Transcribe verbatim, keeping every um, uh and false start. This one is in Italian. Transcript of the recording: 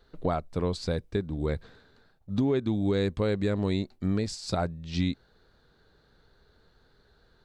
quattro sette due due due. Poi abbiamo i messaggi.